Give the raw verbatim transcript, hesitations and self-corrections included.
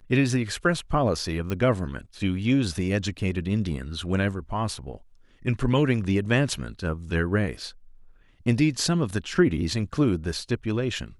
It is the express policy of the government to use the educated Indians whenever possible in promoting the advancement of their race. Indeed, some of the treaties include this stipulation.